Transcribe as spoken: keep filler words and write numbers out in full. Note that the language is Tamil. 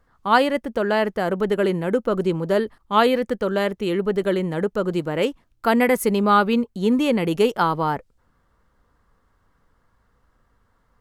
ஆயிரத்து தொள்ளாயிரத்து அறுபதுகளின் நடுப்பகுதி முதல் ஆயிரத்து தொள்ளாயிரத்து எழுபதுகளின் நடுப்பகுதி வரை கன்னட சினிமாவின் இந்திய நடிகை ஆவார்.